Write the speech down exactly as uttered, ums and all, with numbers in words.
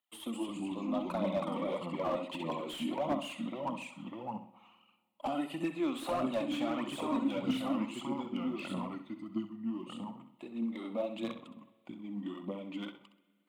huzursuzluğundan kaynaklı bir hareket çalışıyor ama hareket ediyorsan, yani şu an hareket edebiliyorsan, dediğim gibi bence dediğim gibi bence